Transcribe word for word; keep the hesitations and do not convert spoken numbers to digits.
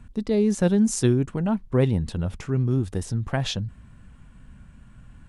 The days that ensued were not brilliant enough to remove this impression.